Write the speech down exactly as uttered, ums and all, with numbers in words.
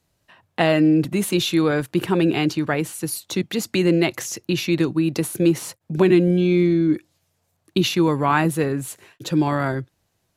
And this issue of becoming anti-racist to just be the next issue that we dismiss when a new issue arises tomorrow.